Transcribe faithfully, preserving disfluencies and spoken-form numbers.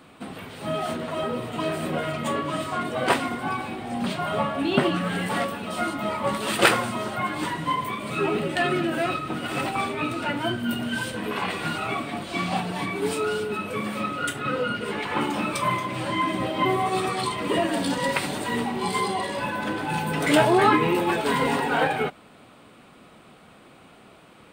Laut.